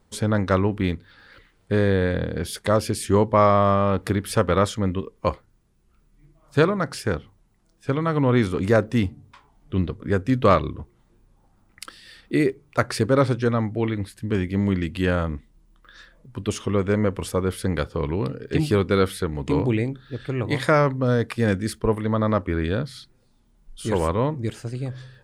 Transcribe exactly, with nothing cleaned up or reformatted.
σε έναν καλούπι, ε, σκάσε σιώπα, κρύψα, περάσουμε. Το... Oh. Θέλω να ξέρω. Θέλω να γνωρίζω. Γιατί, γιατί το άλλο. Ε, τα ξεπέρασα και έναν bullying στην παιδική μου ηλικία που το σχολείο δεν με προστάτευσε καθόλου. Τι, χειροτέρευσε μου το. Bullying, για ποιο λόγο? Είχα γενετήσει πρόβλημα αναπηρίας. Σοβαρό. Διορθώθηκε.